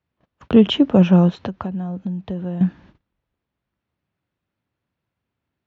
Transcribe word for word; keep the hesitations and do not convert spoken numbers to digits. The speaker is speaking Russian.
включи пожалуйста канал нтв